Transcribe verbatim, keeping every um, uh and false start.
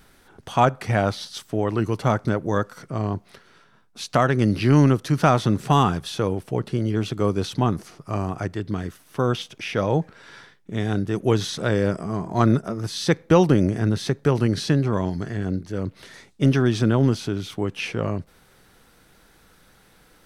podcasts for Legal Talk Network uh, starting in June of two thousand five, so fourteen years ago this month. Uh, I did my first show, and it was uh, on the sick building and the sick building syndrome and uh, injuries and illnesses which uh,